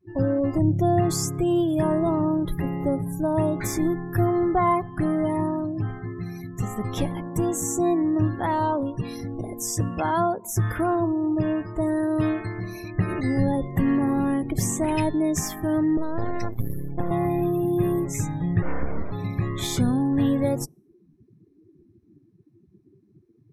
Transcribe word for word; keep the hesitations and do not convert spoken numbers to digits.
Old and thirsty, I longed for the flood to come back around to the cactus in the valley that's about to crumble down, and wipe the mark of sadness from my face. Show me that